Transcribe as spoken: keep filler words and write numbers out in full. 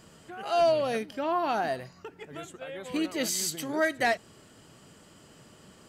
Oh my god! I guess, I guess he destroyed that.